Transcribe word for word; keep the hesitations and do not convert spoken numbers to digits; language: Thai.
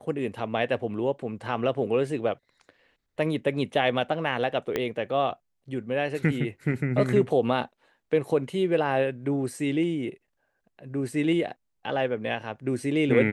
คนอื่นทำไหมแต่ผมรู้ว่าผมทำแล้วผมก็รู้สึกแบบตังหงิดตังหงิดใจมาตั้งนานแล้วกับตัวเองแต่ก็หยุดไม่ได้สักทีก็คือผมอ่ะเป็นคนที่เวลาดูซีรีส์ดูซีรีส์อะไรแบบเนี้ยครับดูซีรีส์หรือว่าอืม